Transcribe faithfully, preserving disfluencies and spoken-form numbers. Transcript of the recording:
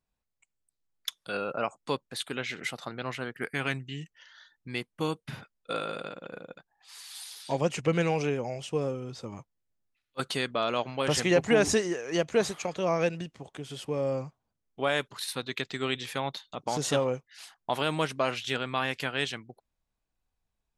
Euh, alors pop, parce que là je, je suis en train de mélanger avec le R and B, mais pop, euh, En vrai, tu peux mélanger. En soi, euh, ça va. ok, bah alors moi Parce j'aime qu'il y a plus beaucoup, assez, il y a plus assez de chanteurs R and B pour que ce soit. ouais, pour que ce soit deux catégories différentes à part C'est ça, entière. ouais. En vrai, moi je, bah, je dirais Maria Carey, j'aime beaucoup.